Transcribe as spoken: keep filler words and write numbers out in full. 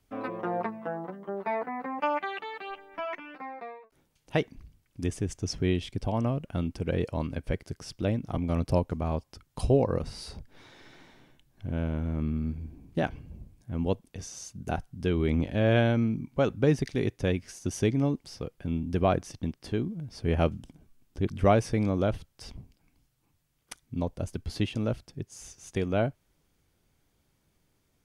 Hey, this is the Swedish Guitar Nerd, and today on Effects Explained I'm going to talk about chorus. Um, yeah, and what is that doing? Um, well, basically it takes the signal so, and divides it into two. So you have the dry signal left, not as the position left, it's still there.